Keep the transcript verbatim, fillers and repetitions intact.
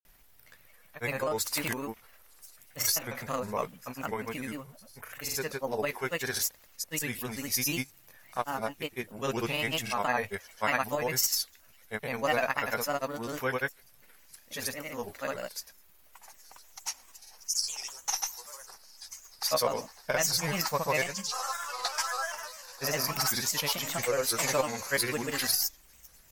And then goes to instead of compelling love, I'm not going to increase it a little bit quick, just so you really see. Um, it, it will change my, my voice, and what I have to really quick, just in a little playlist. So, as this music playing, this is just changing colors and going crazy, which is